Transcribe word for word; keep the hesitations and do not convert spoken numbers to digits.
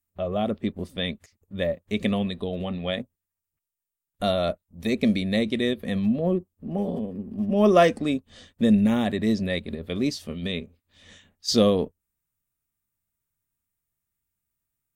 a lot of people think that it can only go one way. Uh, they can be negative, and more, more, more likely than not, it is negative, at least for me. So